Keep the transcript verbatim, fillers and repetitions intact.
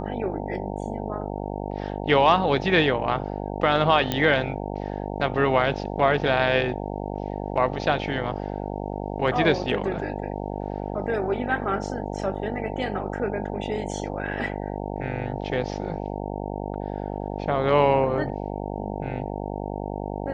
还有人机吗？有啊，我记得有啊，不然的话一个人那不是玩起玩起来玩不下去吗？我记得是有的。哦、对对对对。哦，对，我一般好像是小学那个电脑课跟同学一起玩。嗯，确实。小时候，嗯。